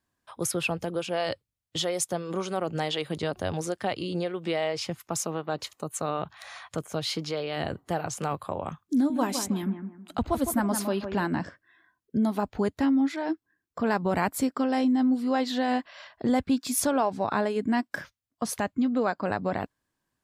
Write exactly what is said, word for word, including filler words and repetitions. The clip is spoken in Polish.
usłyszą tego, że, że jestem różnorodna, jeżeli chodzi o tę muzykę i nie lubię się wpasowywać w to, co, to, co się dzieje teraz naokoło. No, no właśnie. właśnie. Opowiedz, Opowiedz nam o swoich swoich planach. Nowa płyta może? Kolaboracje kolejne? Mówiłaś, że lepiej ci solowo, ale jednak ostatnio była kolaboracja.